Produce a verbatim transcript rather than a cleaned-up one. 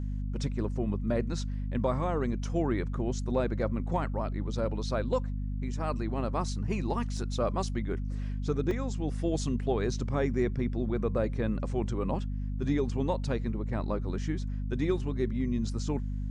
particular form of madness, and by hiring a Tory, of course, the Labor government quite rightly was able to say, look, he's hardly one of us and he likes it, so it must be good. So the deals will force employers to pay their people whether they can afford to or not. The deals will not take into account local issues. The deals will give unions the sort